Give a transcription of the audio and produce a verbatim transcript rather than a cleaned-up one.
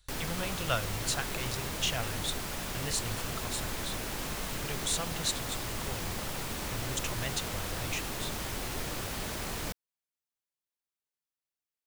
He remained alone and sat gazing at the shallows and listening for the Cossacks, but it was some distance to the cordon, and he was tormented by impatience.